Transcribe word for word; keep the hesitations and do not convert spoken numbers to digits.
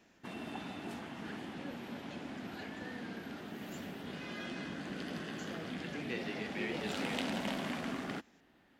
I think that they get very